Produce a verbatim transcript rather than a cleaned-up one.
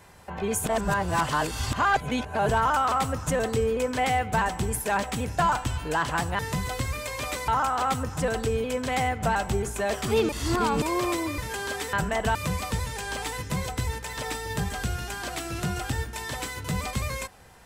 बीस मंगल हाथी राम चोली में बाबी सखी तो लहंगा राम चोली में बाबी सखी मेरा